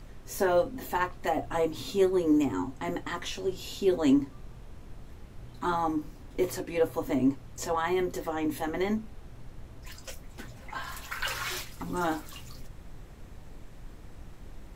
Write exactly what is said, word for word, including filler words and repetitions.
So the fact that I'm healing now, I'm actually healing, um, it's a beautiful thing. So I am Divine Feminine. I'm gonna